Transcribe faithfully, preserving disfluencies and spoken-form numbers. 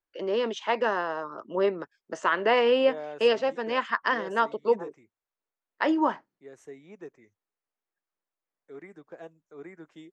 إن هي مش حاجة مهمة، بس عندها هي يا هي شايفة إن هي سيدة حقها يا إنها تطلبه. سيدتي، أيوه. يا سيدتي، أريدك أن أريدِك